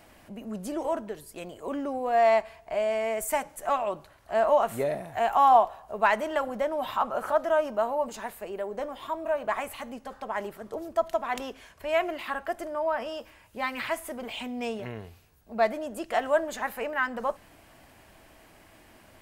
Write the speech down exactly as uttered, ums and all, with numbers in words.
ويديله اوردرز، يعني يقول له آه آه سات اقعد آه اقف yeah. اه, آه وبعدين لو ودانه خضراء يبقى هو مش عارفه ايه، لو ودانه حمراء يبقى عايز حد يطبطب عليه، فتقوم مطبطب عليه فيعمل الحركات ان هو ايه يعني حس بالحنيه. mm. وبعدين يديك الوان مش عارفه ايه من عند بطن